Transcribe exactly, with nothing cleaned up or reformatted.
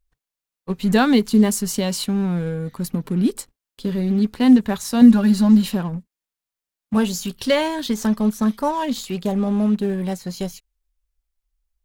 Oppidum est une association euh, cosmopolite qui réunit plein de personnes d'horizons différents. Moi, je suis Claire, j'ai cinquante-cinq ans et je suis également membre de l'association.